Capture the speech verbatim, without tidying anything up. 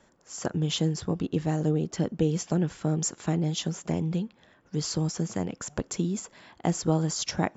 Submissions will be evaluated based on a firm's financial standing, resources and expertise, as well as track